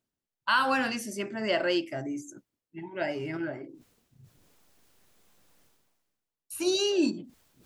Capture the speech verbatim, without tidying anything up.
Ah, bueno, listo, siempre diarreica, listo. Déjalo ahí, déjalo ahí. Sí,